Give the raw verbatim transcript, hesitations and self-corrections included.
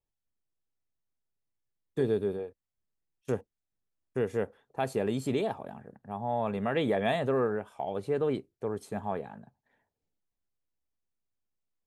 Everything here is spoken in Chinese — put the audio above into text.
对对对对，是是是，他写了一系列好像是，然后里面这演员也都是好些都都是秦昊演的。